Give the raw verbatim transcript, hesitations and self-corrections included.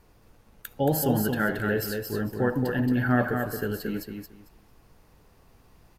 Also on the target list were important enemy harbour facilities.